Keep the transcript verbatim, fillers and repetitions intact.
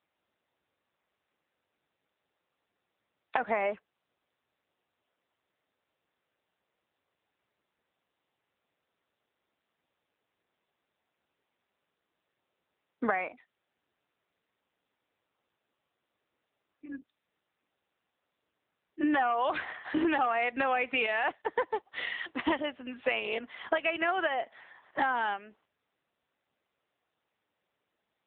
Okay. Right. No, no, I had no idea. That is insane. Like, I know that, um,